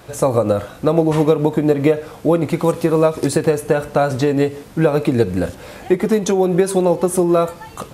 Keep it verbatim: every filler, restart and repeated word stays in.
салганар. Намулугар бу күннерге он эки квартиралак өсөтөстөк таз жени үлага келдилер. эки миң он беш он алты сыллак